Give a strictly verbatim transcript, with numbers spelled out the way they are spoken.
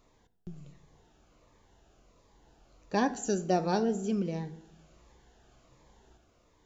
Как создавалась Земля?